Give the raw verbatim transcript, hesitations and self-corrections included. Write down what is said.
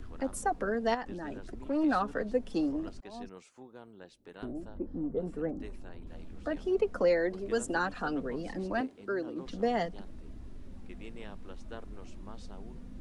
At supper that night, the queen offered the king to eat and drink, but he declared he was not hungry and went early to bed.